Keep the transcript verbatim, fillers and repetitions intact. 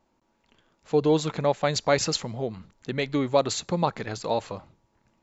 for those who cannot find spices from home they make do with what the supermarket has to offer